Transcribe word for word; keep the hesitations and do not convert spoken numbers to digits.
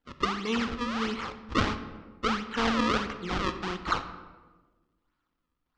amazingly soft and prominent metal makeup.